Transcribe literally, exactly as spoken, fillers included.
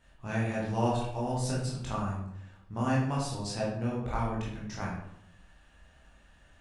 I had lost all sense of time. My muscles had no power to contract.